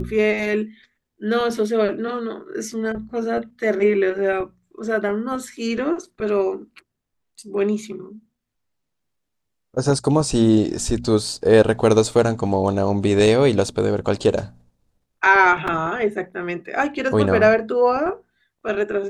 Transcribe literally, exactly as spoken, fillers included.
fiel. No, eso se va, no, no, es una cosa terrible, o sea, o sea, dan unos giros, pero es buenísimo. O sea, es como si, si tus eh, recuerdos fueran como una, un video y los puede ver cualquiera. Ajá, exactamente. Ay, ¿quieres Uy, volver a no. ver tu boda? Pues retroceder